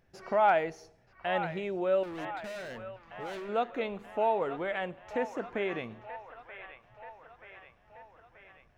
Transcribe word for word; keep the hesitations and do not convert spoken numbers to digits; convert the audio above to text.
Christ, and He will return. We're looking forward. We're anticipating.